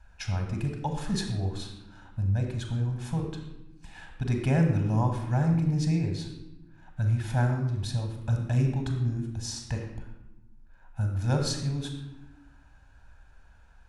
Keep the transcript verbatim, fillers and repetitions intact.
tried to get off his horse and make his way on foot. But again the laugh rang in his ears, and he found himself unable to move a step. And thus he was